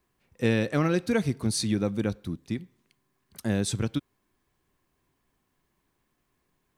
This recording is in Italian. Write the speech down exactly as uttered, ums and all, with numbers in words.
Eh, è una lettura che consiglio davvero a tutti, eh, soprattutto